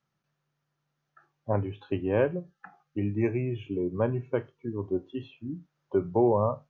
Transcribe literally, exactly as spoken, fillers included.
Industriel, il dirige les manufactures de tissus de Bohain